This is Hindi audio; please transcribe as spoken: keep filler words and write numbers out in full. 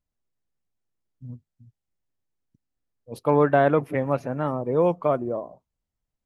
उसका वो डायलॉग फेमस है ना, अरे ओ कालिया।